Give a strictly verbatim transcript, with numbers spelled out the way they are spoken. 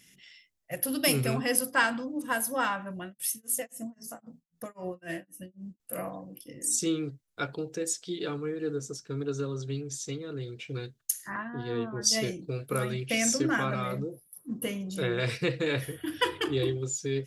É tudo bem, uhum. Tem um resultado razoável, mas não precisa ser assim um resultado pro, né? Assim, pro, que... Sim, acontece que a maioria dessas câmeras, elas vêm sem a lente, né? Ah, e aí você aí. compra a lente separada. Nada, né? Entendi. É, e aí você